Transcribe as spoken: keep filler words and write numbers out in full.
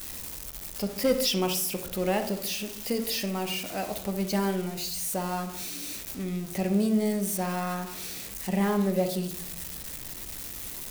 to Ty trzymasz strukturę, to Ty trzymasz odpowiedzialność za terminy, za ramy, w jakich